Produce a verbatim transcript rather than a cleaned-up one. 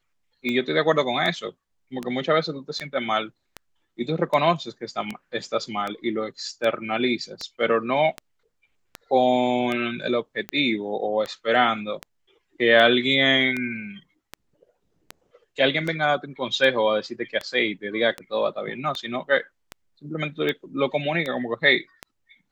Y yo estoy de acuerdo con eso. Como que muchas veces tú te sientes mal y tú reconoces que está, estás mal y lo externalizas, pero no con el objetivo o esperando que alguien que alguien venga a darte un consejo o a decirte qué hacer y te diga que todo va a estar bien. No, sino que simplemente tú lo comunicas como que, hey,